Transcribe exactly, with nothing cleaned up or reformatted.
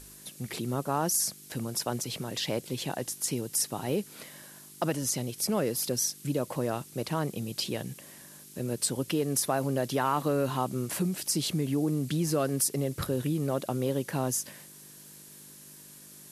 Ein Klimagas, fünfundzwanzig Mal schädlicher als C O zwei. Aber das ist ja nichts Neues, dass Wiederkäuer Methan emittieren. Wenn wir zurückgehen, zweihundert Jahre, haben fünfzig Millionen Bisons in den Prärien Nordamerikas